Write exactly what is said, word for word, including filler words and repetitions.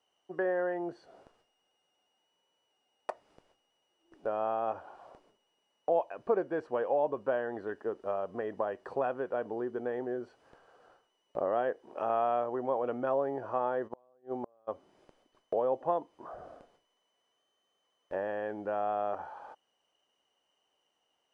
bearings, uh, all, put it this way, all the bearings are uh, made by Clevitt, I believe the name is. All right, uh, we went with a Melling high volume uh, oil pump, and uh,